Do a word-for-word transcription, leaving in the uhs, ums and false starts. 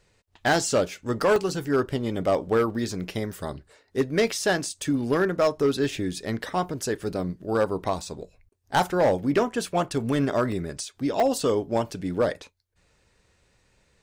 As such, regardless of your opinion about where reason came from, it makes sense to learn about those issues and compensate for them wherever possible. After all, we don't just want to win arguments, we also want to be right.